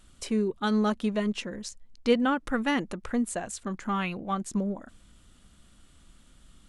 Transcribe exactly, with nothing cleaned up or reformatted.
two unlucky ventures did not prevent the princess from trying once more.